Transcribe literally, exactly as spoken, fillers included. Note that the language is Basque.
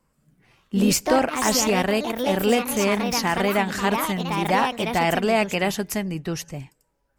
Listor asiarrek erletzeen sarreran jartzen dira eta erleak erasotzen dituzte.